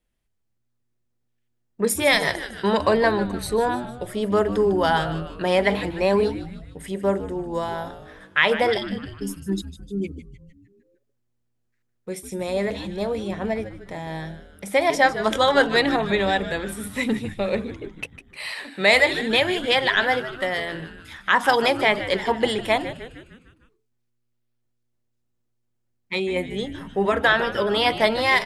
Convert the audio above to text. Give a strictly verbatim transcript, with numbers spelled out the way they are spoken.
بصي، م- قلنا ام كلثوم، وفي برضو آم، ميادة الحناوي، وفي برضو آه، عايدة الأدل، بس مش كتير. بصي، ميادة الحناوي هي عملت آه، استني عشان بتلخبط بينها وبين وردة، بس استني هقولك. ميادة الحناوي هي اللي عملت آم، عارفة أغنية بتاعت الحب اللي كان؟ هي دي. وبرضو عملت أغنية تانية